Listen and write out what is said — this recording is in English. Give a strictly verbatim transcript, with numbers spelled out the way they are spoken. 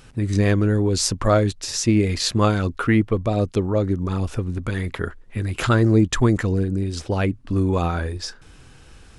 The examiner was surprised to see a smile creep about the rugged mouth of the banker, and a kindly twinkle in his light blue eyes.